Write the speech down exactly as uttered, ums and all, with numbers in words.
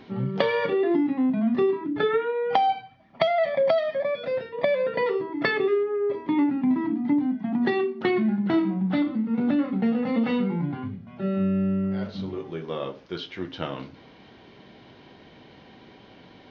Absolutely love this true tone.